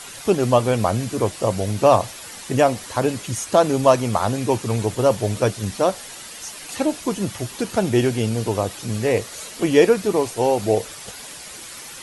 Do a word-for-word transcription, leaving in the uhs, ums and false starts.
싶은 음악을 만들었다. 뭔가 그냥 다른 비슷한 음악이 많은 거 그런 것보다 뭔가 진짜 새롭고 좀 독특한 매력이 있는 것 같은데, 뭐 예를 들어서 뭐